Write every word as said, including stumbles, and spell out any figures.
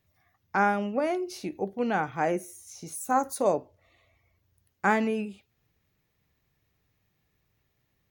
And when she opened her eyes, she sat up and he